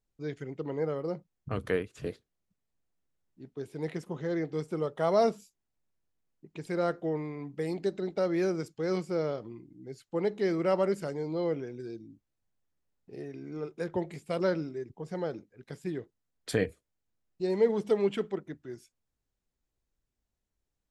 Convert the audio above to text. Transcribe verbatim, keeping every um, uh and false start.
de diferente manera, ¿verdad? Ok, sí. Y pues tienes que escoger y entonces te lo acabas. ¿Y qué será? Con veinte, treinta vidas después, o sea, me supone que dura varios años, ¿no? El, el, el, el, el conquistar el, el, ¿cómo se llama? El, el castillo. Sí. Y a mí me gusta mucho porque, pues,